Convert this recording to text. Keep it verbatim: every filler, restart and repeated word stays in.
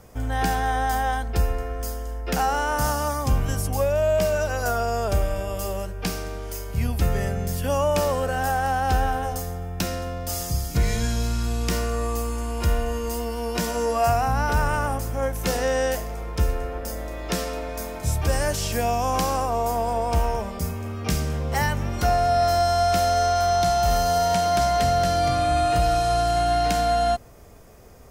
Of this world, you've been told of. You are perfect, special.